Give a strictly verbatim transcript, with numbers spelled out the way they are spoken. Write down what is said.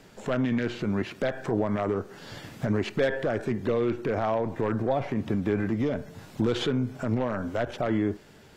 friendliness and respect for one another. And respect, I think, goes to how George Washington did it again. Listen and learn. That's how you